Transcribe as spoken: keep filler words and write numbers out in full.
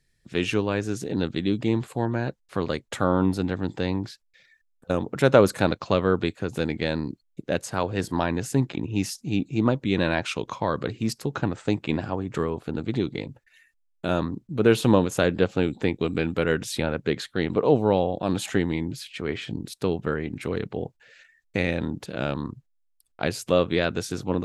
visualizes in a video game format for like turns and different things, um, which I thought was kind of clever, because then again, that's how his mind is thinking. He's he he might be in an actual car, but he's still kind of thinking how he drove in the video game. Um, but there's some moments I definitely think would have been better to see on a big screen. But overall, on a streaming situation, still very enjoyable. And um, I just love, yeah, this is one of